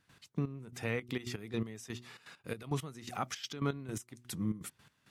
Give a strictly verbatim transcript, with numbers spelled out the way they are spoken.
täglich, regelmäßig. Da muss man sich abstimmen. Es gibt